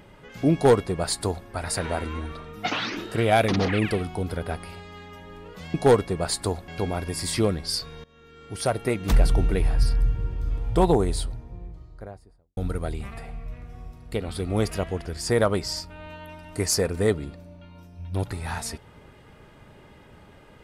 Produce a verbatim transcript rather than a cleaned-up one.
Un corte bastó para salvar el mundo. Crear el momento del contraataque. Un corte bastó tomar decisiones. Usar técnicas complejas. Todo eso gracias a un hombre valiente que nos demuestra por tercera vez que ser débil no te hace